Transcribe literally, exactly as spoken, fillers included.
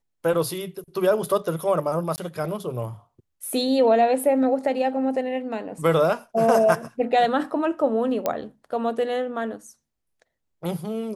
Pero sí, ¿te, te hubiera gustado tener como hermanos más cercanos o no? Sí, igual a veces me gustaría como tener hermanos. ¿Verdad? O- porque además como el común igual, como tener hermanos. Ujú.